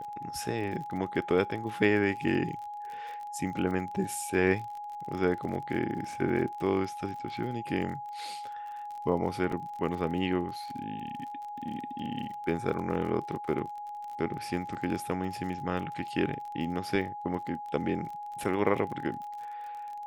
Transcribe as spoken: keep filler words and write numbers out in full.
no sé, como que todavía tengo fe de que simplemente sé, o sea, como que sé de toda esta situación y que vamos a ser buenos amigos y, y, y pensar uno en el otro, pero, pero siento que ella está muy ensimismada en lo que quiere y no sé, como que también es algo raro porque